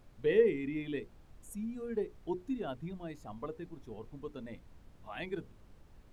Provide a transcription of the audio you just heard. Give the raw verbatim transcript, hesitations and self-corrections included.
bay ഏരിയയിലെ C E ഒയുടെ ഒത്തിരി അധികമായ ശമ്പളത്തെക്കുറിച്ച് ഓർക്കുമ്പോ തന്നെ ഭയങ്കര